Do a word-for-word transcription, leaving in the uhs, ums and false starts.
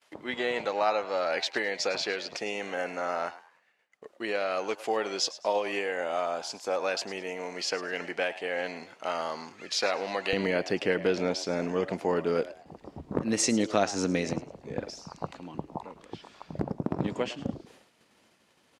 We gained a lot of uh, experience last year as a team, and uh, we uh, look forward to this all year uh, since that last meeting when we said we were going to be back here. And um, we just got one more game. We got to take care of business, and we're looking forward to it. And the senior class is amazing. Yes. Come on. New question?